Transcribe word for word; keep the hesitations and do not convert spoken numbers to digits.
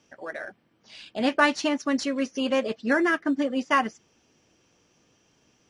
order. And if by chance once you receive it, if you're not completely satisfied,